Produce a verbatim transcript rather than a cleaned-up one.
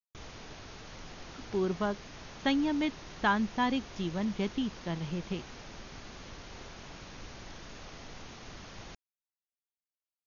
पूर्वक संयमित सांसारिक जीवन व्यतीत कर रहे थे।